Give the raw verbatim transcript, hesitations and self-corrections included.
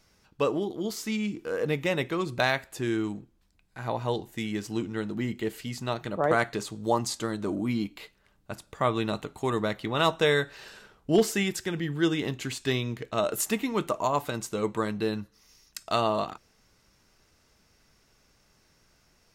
But we'll we'll see. And again, it goes back to how healthy is Luton during the week. If he's not going right. to practice once during the week, that's probably not the quarterback he went out there. We'll see. It's going to be really interesting. Uh, sticking with the offense, though, Brendan, uh,